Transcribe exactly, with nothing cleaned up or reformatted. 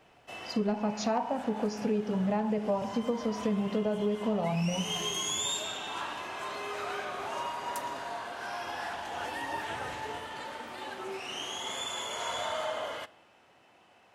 Sulla facciata fu costruito un grande portico sostenuto da due colonne.